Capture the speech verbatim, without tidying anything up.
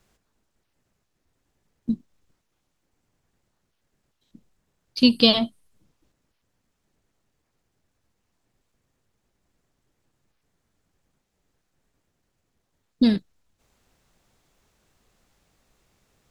ठीक है। हम्म।